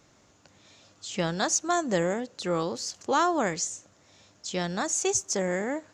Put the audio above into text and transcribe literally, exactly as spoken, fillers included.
Jonah's mother draws flowers. Jonah's sister